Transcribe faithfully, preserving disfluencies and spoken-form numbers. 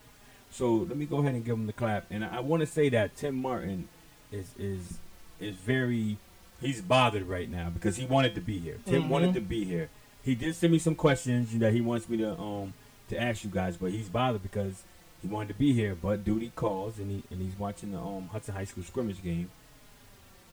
So let me go ahead and give him the clap. And I, I want to say that Tim Martin is is is very he's bothered right now because he wanted to be here. Tim mm-hmm. wanted to be here. He did send me some questions that he wants me to um to ask you guys, but he's bothered because he wanted to be here, but duty calls, and he and he's watching the um Hudson High School scrimmage game.